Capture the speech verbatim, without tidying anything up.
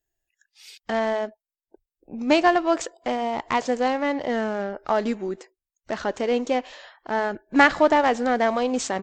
مگالوبوکس از نظر من عالی بود، به خاطر اینکه من خودم از اون آدمایی نیستم